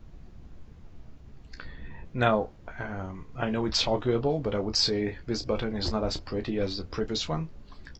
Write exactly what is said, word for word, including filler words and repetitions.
Now, um, I know it's arguable, but I would say this button is not as pretty as the previous one.